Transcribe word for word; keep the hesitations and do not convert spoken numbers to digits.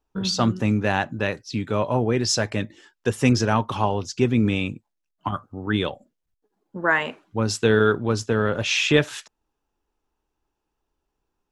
or mm-hmm. something that, that you go, oh, wait a second, the things that alcohol is giving me aren't real. Right. Was there, was there a shift